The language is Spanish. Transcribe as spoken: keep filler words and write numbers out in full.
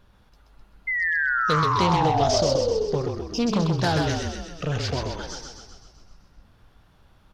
El templo pasó por incontables reformas.